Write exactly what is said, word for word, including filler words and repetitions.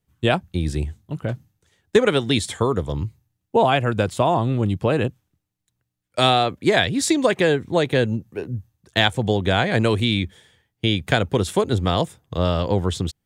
Yeah? Easy. Okay. They would have at least heard of him. Well, I'd heard that song when you played it. Uh, yeah, he seemed like a like an affable guy. I know he he kind of put his foot in his mouth uh, over some